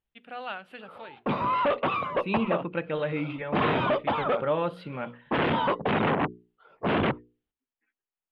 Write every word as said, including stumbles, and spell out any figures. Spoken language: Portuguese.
ir pra lá. Você já foi? Sim, já fui pra aquela região que fica próxima.